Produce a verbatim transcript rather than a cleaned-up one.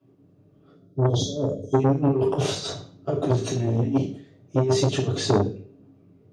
Was in Ulcufft akked tlelli i as-yettwakksen.